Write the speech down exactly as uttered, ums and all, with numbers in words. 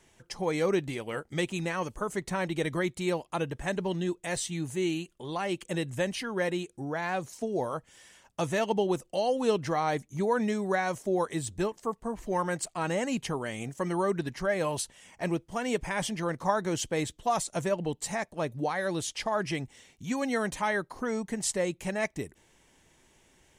Toyota dealer, making now the perfect time to get a great deal on a dependable new S U V like an adventure-ready RAV four. Available with all-wheel drive, your new RAV four is built for performance on any terrain, from the road to the trails, and with plenty of passenger and cargo space, plus available tech like wireless charging, you and your entire crew can stay connected.